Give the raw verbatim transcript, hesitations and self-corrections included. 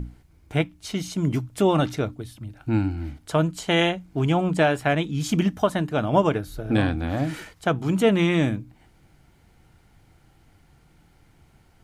백칠십육조 원어치 갖고 있습니다. 음. 전체 운용 자산의 이십일 퍼센트가 넘어버렸어요. 네네. 자, 문제는